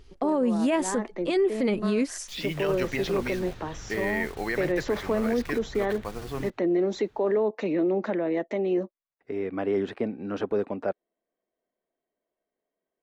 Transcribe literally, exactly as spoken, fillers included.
Oh, yes, of infinite use. Sí, yo, yo pienso lo mismo. Eh, obviamente, pero eso pues, fue muy crucial son... de tener un psicólogo que yo nunca lo había tenido. Eh, María, yo sé que no se puede contar